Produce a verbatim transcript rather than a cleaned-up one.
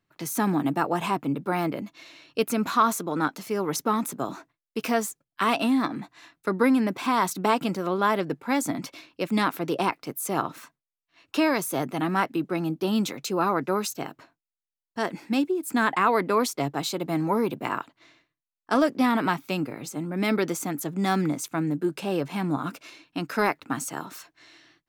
to someone about what happened to Brandon, it's impossible not to feel responsible, because I am, for bringing the past back into the light of the present, if not for the act itself. Kara said that I might be bringing danger to our doorstep. But maybe it's not our doorstep I should have been worried about. I look down at my fingers and remember the sense of numbness from the bouquet of hemlock and correct myself.